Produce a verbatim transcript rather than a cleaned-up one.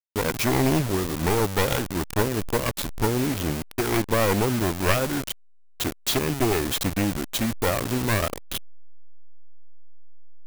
That journey where the mailbags were thrown across the ponies and carried by a number of riders took ten days to do the two thousand miles.